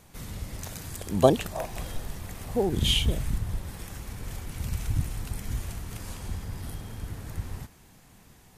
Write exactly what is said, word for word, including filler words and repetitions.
Bunch of them. Holy shit.